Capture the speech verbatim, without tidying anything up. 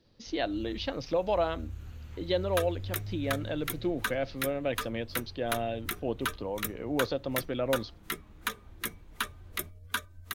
speciell känsla av vara general, kapten eller plutonchef för en verksamhet som ska få ett uppdrag, oavsett om man spelar rollspel